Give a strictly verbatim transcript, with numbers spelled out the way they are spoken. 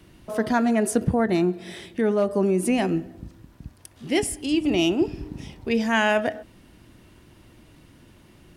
for coming and supporting your local museum. This evening, we have